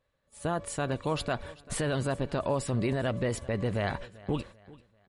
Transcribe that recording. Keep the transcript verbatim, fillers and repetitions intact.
Sat sada košta sedam zarez osam dinara bez pe de vea.